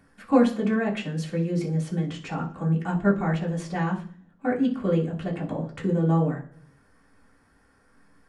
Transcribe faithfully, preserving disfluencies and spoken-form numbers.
Of course, the directions for using a cement chalk on the upper part of a staff are equally applicable to the lower.